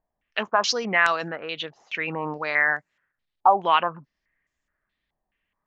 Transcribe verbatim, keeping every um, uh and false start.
Especially now in the age of streaming where a lot of